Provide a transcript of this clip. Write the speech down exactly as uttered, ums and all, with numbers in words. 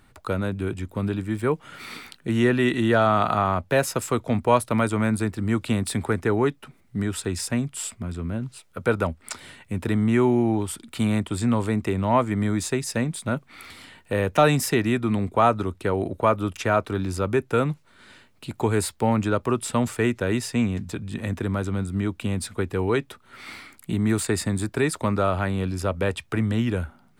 né, de, de quando ele viveu. E, ele, e a, a peça foi composta mais ou menos entre mil quinhentos e cinquenta e oito e mil e seiscentos, mais ou menos. Ah, perdão, entre mil quinhentos e noventa e nove e mil e seiscentos, né? Está é, inserido num quadro que é o, o quadro do Teatro Elisabetano, que corresponde da produção feita aí sim, entre mais ou menos mil quinhentos e cinquenta e oito e mil seiscentos e três, quando a Rainha Elizabeth I